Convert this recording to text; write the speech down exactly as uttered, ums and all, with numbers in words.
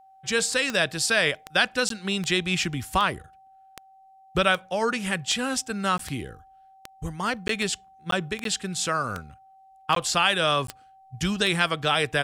Just say that to say that doesn't mean J B should be fired. But I've already had just enough here where my biggest my biggest concern outside of do they have a guy at that